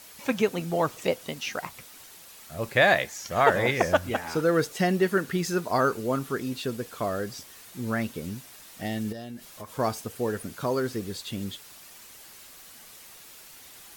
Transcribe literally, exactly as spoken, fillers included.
significantly more fit than Shrek. Okay, sorry. Yeah. So there was ten different pieces of art, one for each of the cards ranking, and then across the four different colors, they just changed